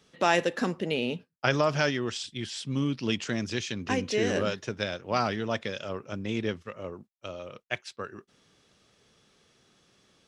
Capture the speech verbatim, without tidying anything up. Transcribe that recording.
by the company. I love how you were you smoothly transitioned into uh, to that. Wow, you're like a, a, a native uh, uh, expert.